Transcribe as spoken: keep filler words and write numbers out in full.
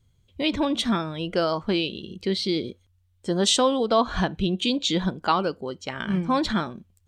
因为通常一个会就是整个收入都很平均值很高的国家、嗯、通常